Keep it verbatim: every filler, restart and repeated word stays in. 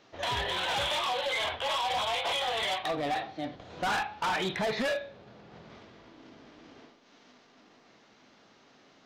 OK， 来，先三二一，开始。